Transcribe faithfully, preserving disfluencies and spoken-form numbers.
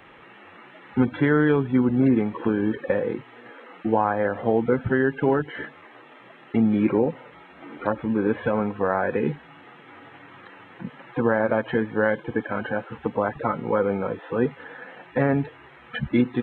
Materials you would need include a wire holder for your torch, a needle, preferably the sewing variety, thread. I chose red because it contrasts with the black cotton webbing nicely, and eight to